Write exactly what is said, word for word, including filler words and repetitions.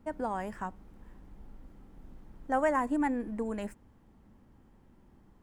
เรียบร้อยครับแล้วเวลาที่มันดูใน